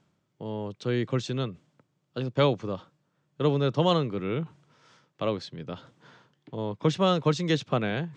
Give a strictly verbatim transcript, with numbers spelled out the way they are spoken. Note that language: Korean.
어, 저희 걸씨는 아직도 배가 고프다. 여러분들의 더 많은 글을 바라고 있습니다. 어, 걸씨판 걸신 게시판에